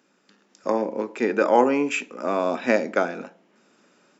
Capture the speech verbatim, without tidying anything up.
oh okay the orange uh hair guy lah